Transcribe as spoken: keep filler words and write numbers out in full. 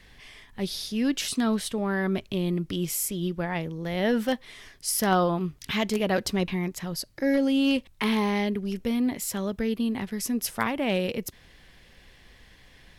a huge snowstorm in B C where I live, so I had to get out to my parents' house early, and we've been celebrating ever since Friday. It's